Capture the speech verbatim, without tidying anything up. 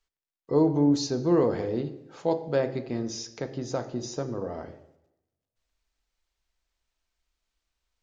Obu-Saburohei fought back against Kakizaki samurai.